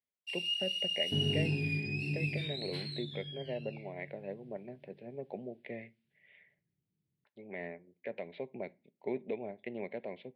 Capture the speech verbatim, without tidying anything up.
trút hết tất cả những cái cái cái năng lượng tiêu cực nó ra bên ngoài cơ thể của mình á, thì thấy nó cũng ok. Nhưng mà cái tần suất mà của đúng rồi, cái nhưng mà cái tần suất